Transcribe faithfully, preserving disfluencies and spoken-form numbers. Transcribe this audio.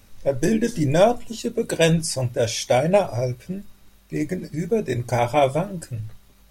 Er bildet die nördliche Begrenzung der Steiner Alpen gegenüber den Karawanken.